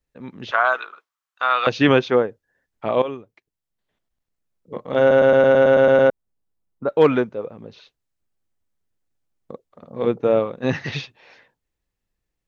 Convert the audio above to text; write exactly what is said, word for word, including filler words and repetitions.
مش عارف. آه، غشيمة شوية. هقول لك. آه... لا، قول لي انت بقى، ماشي. وانت.